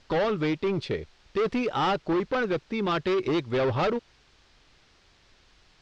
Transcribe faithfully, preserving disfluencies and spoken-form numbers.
call waiting છે, તેથી આ કોઈપણ વ્યક્તિ માટે એક વ્યવહારુ